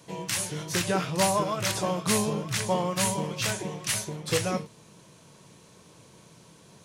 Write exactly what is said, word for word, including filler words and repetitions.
ز گهواره تا گور بانو کردی تو لب